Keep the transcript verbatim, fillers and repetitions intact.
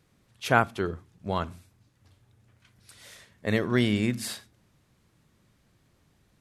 chapter one. And it reads,